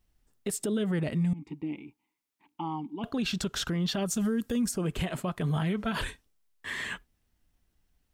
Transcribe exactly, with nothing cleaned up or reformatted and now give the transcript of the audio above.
It's delivered at noon today. Um, luckily, she took screenshots of everything, so they can't fucking lie about it.